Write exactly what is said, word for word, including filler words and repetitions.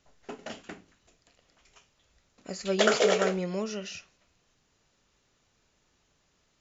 а своими словами можешь